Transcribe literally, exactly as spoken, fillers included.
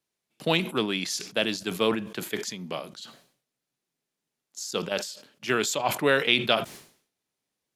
point release that is devoted to fixing bugs. So that's Jira Software eight point